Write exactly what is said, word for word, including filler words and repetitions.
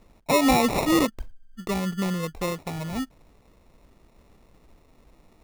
"Oh, my sheep!" groaned many a poor farmer.